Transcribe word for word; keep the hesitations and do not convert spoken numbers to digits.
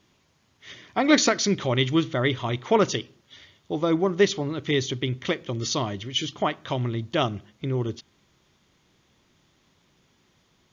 Anglo-Saxon coinage was very high quality, although one of this one appears to have been clipped on the sides, which was quite commonly done in order to